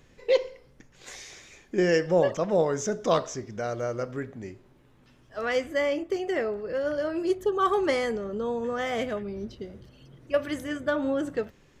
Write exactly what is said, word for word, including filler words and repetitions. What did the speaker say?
É, bom, tá bom, isso é Toxic da, da, da Britney. Mas é, entendeu? Eu, eu imito marromeno, não, não é realmente. Eu preciso da música.